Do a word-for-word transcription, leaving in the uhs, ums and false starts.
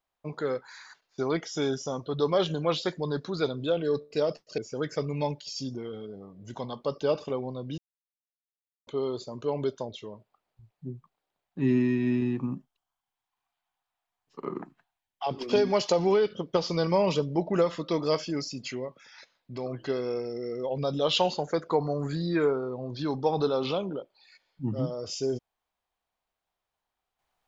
Donc, euh, c'est vrai que c'est c'est un peu dommage, mais moi, je sais que mon épouse, elle aime bien aller au théâtre, et c'est vrai que ça nous manque ici, de, vu qu'on n'a pas de théâtre là où on habite, un peu- c'est un peu embêtant, tu vois. Et Après, euh, moi, je t'avouerai, personnellement, j'aime beaucoup la photographie aussi, tu vois. Donc, euh, on a de la chance, en fait, comme on vit, euh, on vit au bord de la jungle. mhm. Euh, c'est